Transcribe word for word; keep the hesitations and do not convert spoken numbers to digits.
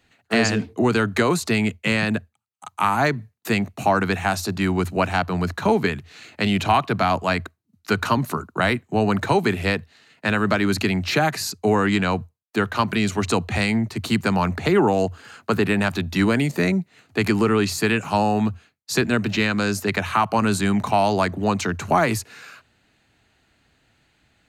and or they're ghosting. And I think part of it has to do with what happened with COVID. And you talked about like the comfort, right? Well, when COVID hit and everybody was getting checks, or, you know, their companies were still paying to keep them on payroll, but they didn't have to do anything. They could literally sit at home, sit in their pajamas. They could hop on a Zoom call like once or twice.